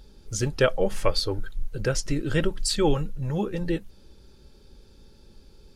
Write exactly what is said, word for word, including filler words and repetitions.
sind der Auffassung, dass die Reduktion nur in den